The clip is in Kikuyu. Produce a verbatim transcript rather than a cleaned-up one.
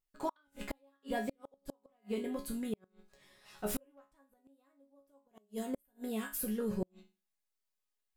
kwa Afrika ya irathiro utongoragio ni mutumia. Bũrũri wa Tanzania nĩguo utongoragio ni Samia Suluhu.